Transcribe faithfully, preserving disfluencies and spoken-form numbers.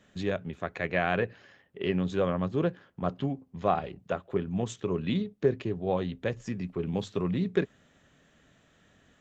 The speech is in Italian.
mi fa cagare e non si trovano armature, ma tu vai da quel mostro lì perché vuoi i pezzi di quel mostro lì, perché